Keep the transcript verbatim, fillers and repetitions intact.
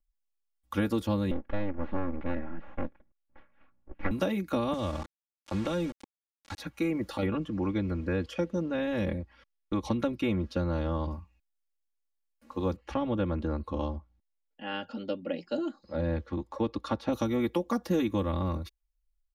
그래도 저는 반다이 무서운데 아, 반다이가 반다이 가챠 게임이 다 이런지 모르겠는데 최근에 그 건담 게임 있잖아요. 그거 프라모델 만드는 거. 아 건담 브레이커? 네, 그 그것도 가챠 가격이 똑같아요 이거랑.